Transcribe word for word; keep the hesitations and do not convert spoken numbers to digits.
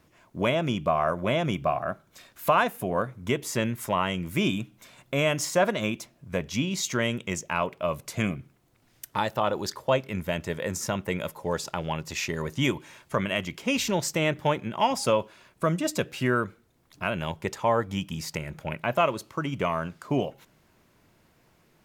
Whammy Bar, Whammy Bar, five four, Gibson Flying V, and seven eight, the G string is out of tune. I thought it was quite inventive and something, of course, I wanted to share with you from an educational standpoint and also from just a pure, I don't know, guitar geeky standpoint. I thought it was pretty darn cool.